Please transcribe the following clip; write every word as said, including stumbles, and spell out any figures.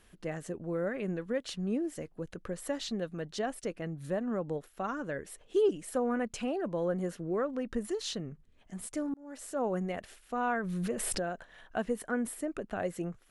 as it were, in the rich music with the procession of majestic and venerable fathers, he so unattainable in his worldly position, and still more so in that far vista of his unsympathizing